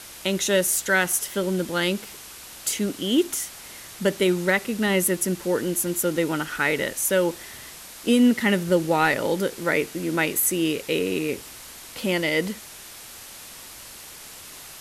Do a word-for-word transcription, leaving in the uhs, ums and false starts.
anxious, stressed, fill in the blank, to eat, but they recognize its importance and so they want to hide it. So in kind of the wild, right, you might see a canid